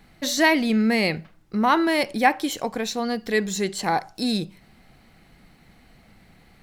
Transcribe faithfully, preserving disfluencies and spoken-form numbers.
Jeżeli my mamy jakiś określony tryb życia i